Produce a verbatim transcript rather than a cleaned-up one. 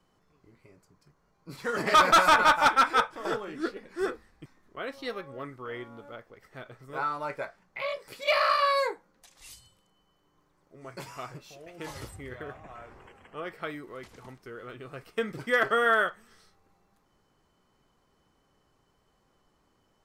You're handsome too. You're handsome. Holy shit. Why does she have like one braid in the back like that? Isn't I don't like that. And pure! Oh my gosh. Oh impure. My I like how you like humped her and then you're like, impure!